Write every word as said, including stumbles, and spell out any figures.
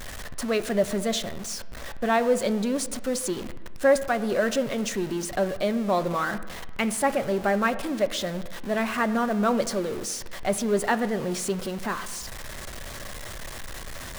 to wait for the physicians, but I was induced to proceed, first by the urgent entreaties of M. Valdemar, and secondly by my conviction that I had not a moment to lose, as he was evidently sinking fast.